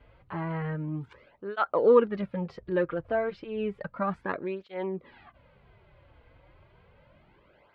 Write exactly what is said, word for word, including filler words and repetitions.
um, all of the different local authorities across that region.